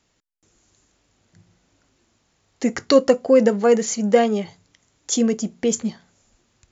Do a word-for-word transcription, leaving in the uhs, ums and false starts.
ты кто такой давай до свидания тимати песня